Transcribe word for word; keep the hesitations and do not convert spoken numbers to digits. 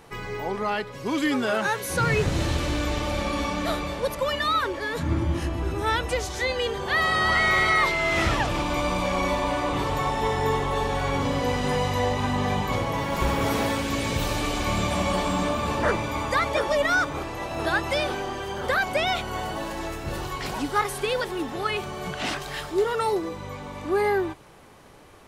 All right, who's in there? I'm sorry. What's going on? Uh, I'm just dreaming. Ah! Dante, wait up! Dante? Dante! You gotta stay with me, boy. We don't know where